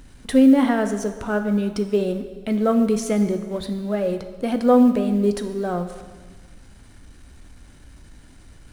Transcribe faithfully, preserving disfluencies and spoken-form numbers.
Between the houses of Parvenu Devine and long-descended Wotton Wade there had long been little love.